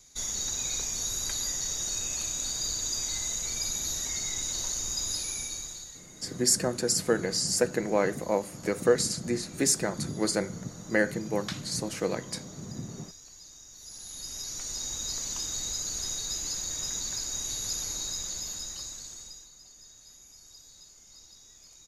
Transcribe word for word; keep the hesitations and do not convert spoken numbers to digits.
Viscountess Furness, second wife of the first Viscount, was an American-born socialite.